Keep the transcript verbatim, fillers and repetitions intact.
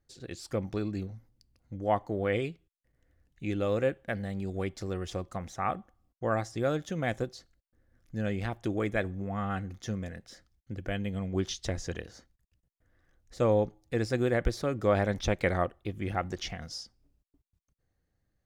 it's completely walk away. You load it and then you wait till the result comes out. Whereas the other two methods, you know, you have to wait that one to two minutes, depending on which test it is. So it is a good episode. Go ahead and check it out if you have the chance.